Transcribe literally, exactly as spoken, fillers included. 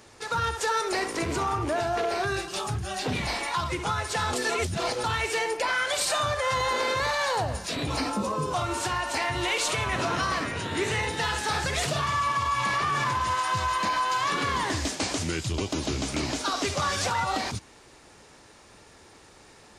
Weiter mit den Sonnen, auf die Freundschaft, die dabei sind, gar nicht schonen. Unzertrennlich gehen wir voran, wir sind das große Gespann. Mit Rückensinn. Auf die Freundschaft.